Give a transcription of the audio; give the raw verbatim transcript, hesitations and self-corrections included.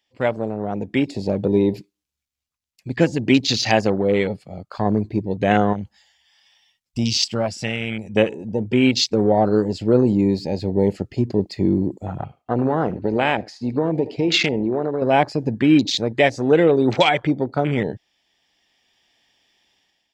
prevalent around the beaches, I believe, because the beaches has a way of uh, calming people down, de-stressing. The, the beach, the water is really used as a way for people to uh, unwind, relax. You go on vacation, you want to relax at the beach. Like, that's literally why people come here.